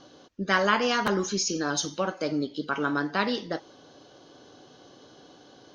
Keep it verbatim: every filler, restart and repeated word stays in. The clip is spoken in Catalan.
De l'àrea de l'Oficina de Suport Tècnic i Parlamentari depèn